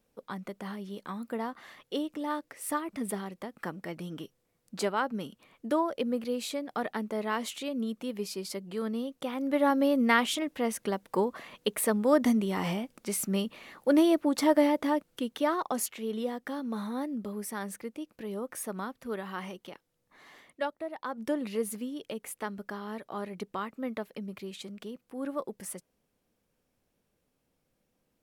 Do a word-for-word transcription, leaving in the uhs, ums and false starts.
तो अंततः ये आंकड़ा एक लाख साठ हजार तक कम कर देंगे। जवाब में दो इमिग्रेशन और अंतर्राष्ट्रीय नीति विशेषज्ञों ने कैनबरा में नेशनल प्रेस क्लब को एक संबोधन दिया है, जिसमें उन्हें ये पूछा गया था कि क्या ऑस्ट्रेलिया का महान बहुसांस्कृतिक प्रयोग समाप्त हो रहा है क्या। डॉक्टर अब्दुल रिजवी एक स्तंभकार और डिपार्टमेंट ऑफ इमिग्रेशन के पूर्व उपसचिव